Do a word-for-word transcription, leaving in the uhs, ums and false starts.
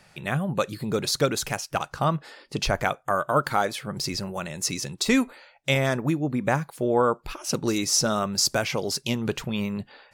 now, but you can go to scotus cast dot com to check out our archives from season one and season two. And we will be back for possibly some specials in between